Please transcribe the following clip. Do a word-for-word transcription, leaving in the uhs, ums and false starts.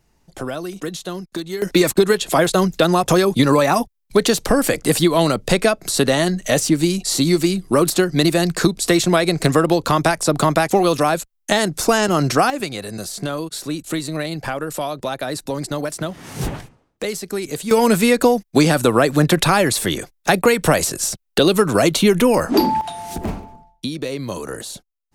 Pirelli, Bridgestone, Goodyear, B F Goodrich, Firestone, Dunlop, Toyo, Uniroyale? Which is perfect if you own a pickup, sedan, S U V, C U V, roadster, minivan, coupe, station wagon, convertible, compact, subcompact, four-wheel drive, and plan on driving it in the snow, sleet, freezing rain, powder, fog, black ice, blowing snow, wet snow. Basically, if you own a vehicle, we have the right winter tires for you at great prices, delivered right to your door. eBay Motors.